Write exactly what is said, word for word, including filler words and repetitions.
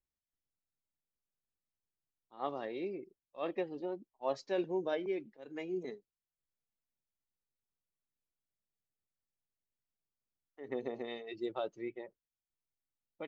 हाँ भाई। और क्या सोचो, हॉस्टल हूँ भाई, ये घर नहीं है। ये बात भी है।